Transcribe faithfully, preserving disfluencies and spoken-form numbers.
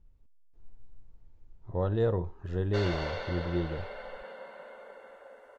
Валеру Желейного, Медведя.